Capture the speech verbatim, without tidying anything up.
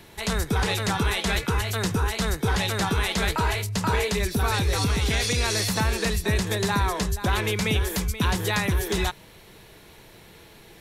El camello, el camello, Billy el padre, Kevin Alexander de este lado, Danny Mix allá en Fila.